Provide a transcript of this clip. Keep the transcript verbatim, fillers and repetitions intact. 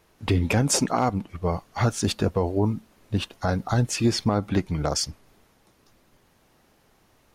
Den ganzen Abend über hat sich der Baron nicht ein einziges Mal blicken lassen.